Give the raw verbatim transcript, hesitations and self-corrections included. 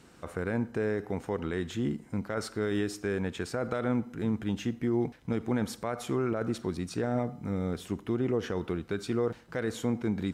aferente conform legii, în caz că este necesar, dar în, în principiu noi punem spațiul la dispoziția uh, structurilor și autorităților care sunt